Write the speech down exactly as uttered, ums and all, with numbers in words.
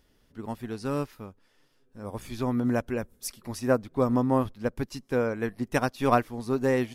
Le plus grand philosophe, euh, refusant même la, la, ce qu'il considère du coup à un moment de la petite euh, la littérature Alphonse Daudet,